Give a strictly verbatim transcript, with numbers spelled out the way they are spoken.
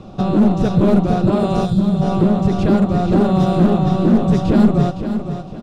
ز کربلا ز کربلا ز کربلا